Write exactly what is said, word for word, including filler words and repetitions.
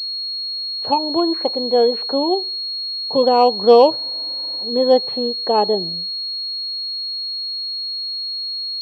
Thongbun Secondary School, Kurau Grove, Mirathi Garden.